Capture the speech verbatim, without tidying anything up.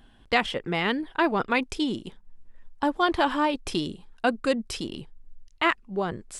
Dash it, man, I want my tea. I want a high tea, a good tea. At once.